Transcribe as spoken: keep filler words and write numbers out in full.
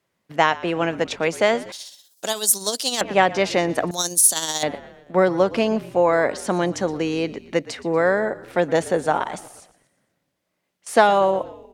that be one of the choices. But I was looking at the auditions, and one said, we're looking for someone to lead the tour for This Is Us. So